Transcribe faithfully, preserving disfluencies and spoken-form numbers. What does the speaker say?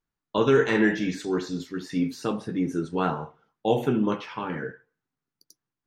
Other energy sources receive subsidies as well, often much higher.